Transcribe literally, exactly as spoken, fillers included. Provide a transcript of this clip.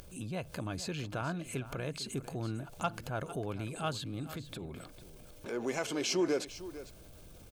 jekk ma jsirx dan il-prezz ikun aktar għoli għażmien fit-tul. We have to make sure that